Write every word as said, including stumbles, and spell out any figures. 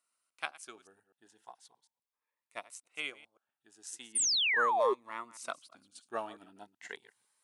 Cat silver is a fossil. Cat's tail is a seed or a long round substance growing on another tree.